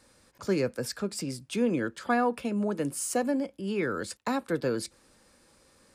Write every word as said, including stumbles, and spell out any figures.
Cleophas Cooksey's junior trial came more than seven years after those